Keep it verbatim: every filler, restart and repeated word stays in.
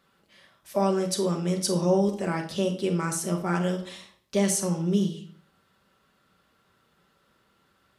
fall into a mental hole that I can't get myself out of, that's on me.